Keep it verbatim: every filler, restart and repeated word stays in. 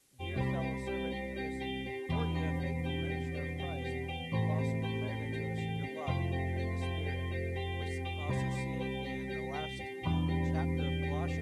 Dear fellow servant, Chris, for you, a faithful minister of Christ, who also declared unto us your love in the Spirit. We also see it in the last chapter of Colossians.